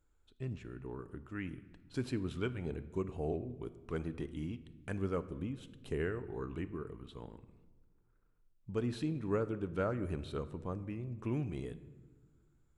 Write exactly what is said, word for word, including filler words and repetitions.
injured or aggrieved, since he was living in a good hole with plenty to eat and without the least care or labor of his own. But he seemed rather to value himself upon being gloomy and